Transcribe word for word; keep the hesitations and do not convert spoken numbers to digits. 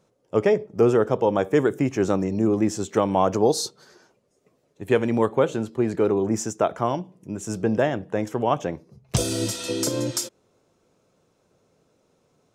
Okay, those are a couple of my favorite features on the new Alesis drum modules. If you have any more questions, please go to alesis dot com. And this has been Dan. Thanks for watching.